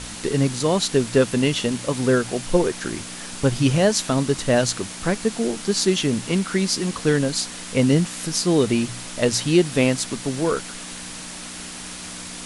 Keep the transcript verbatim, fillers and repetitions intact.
an exhaustive definition of lyrical poetry, but he has found the task of practical decision increase in clearness and in facility as he advanced with the work.